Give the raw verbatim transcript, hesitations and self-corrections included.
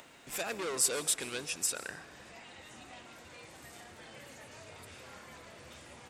Fabulous Oaks Convention Center.